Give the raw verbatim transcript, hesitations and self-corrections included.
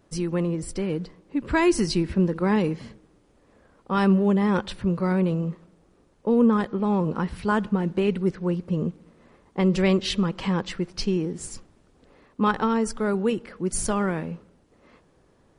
you when he is dead? Who praises you from the grave? I am worn out from groaning. All night long I flood my bed with weeping and drench my couch with tears. My eyes grow weak with sorrow.